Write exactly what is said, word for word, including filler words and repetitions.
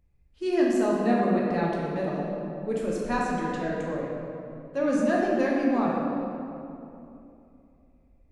He himself never went down to the middle, which was passenger territory. There was nothing there he wanted.